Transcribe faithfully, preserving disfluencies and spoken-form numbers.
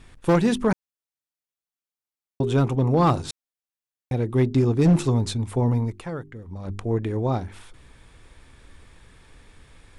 for it is perhaps the old gentleman was, had a great deal of influence in forming the character of my poor dear wife.